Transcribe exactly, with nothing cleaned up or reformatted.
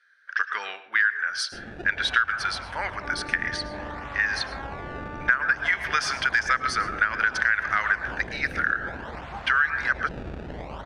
weirdness and disturbances involved with this case is, now that you've listened to this episode, now that it's kind of out in the ether, during the episode